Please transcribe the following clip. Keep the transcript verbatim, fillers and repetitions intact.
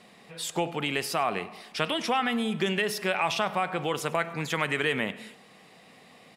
scopurile sale. Și atunci oamenii gândesc că așa fac, că vor să facă, cum ziceam mai devreme,